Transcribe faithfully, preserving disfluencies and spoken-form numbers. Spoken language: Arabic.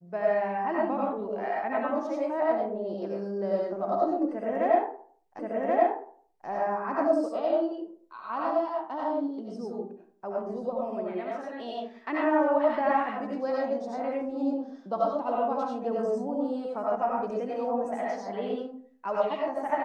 ب- هل برضو انا برضو شايفه ان الطلقات المتكرره متكرره آه، عدم السؤال على اهل الزوج او الزوجه عموما. يعني مثلا ايه، انا واحده حبيت واحد مش عارف مين، ضغطت على بابا عشان يجوزوني، فطبعا بالتالي هو ما سالش عليه، او حتى سال